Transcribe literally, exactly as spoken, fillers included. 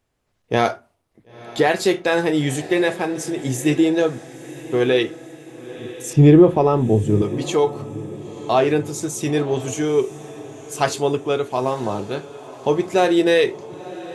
Ya gerçekten hani Yüzüklerin Efendisi'ni izlediğimde böyle sinirimi falan bozuyordu. Birçok ayrıntısı sinir bozucu saçmalıkları falan vardı. Hobbitler yine